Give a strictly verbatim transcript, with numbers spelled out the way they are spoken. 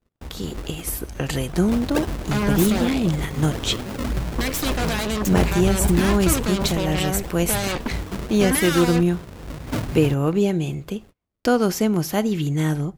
que es redondo y brilla en la noche. Matías no escucha la respuesta. Ya se durmió. Pero obviamente todos hemos adivinado